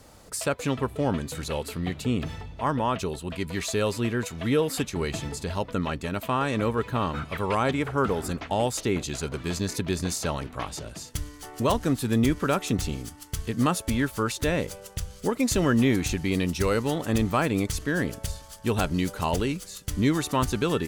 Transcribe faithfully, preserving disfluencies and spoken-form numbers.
Exceptional performance results from your team. Our modules will give your sales leaders real situations to help them identify and overcome a variety of hurdles in all stages of the business-to-business selling process. Welcome to the new production team. It must be your first day. Working somewhere new should be an enjoyable and inviting experience. You'll have new colleagues, new responsibilities,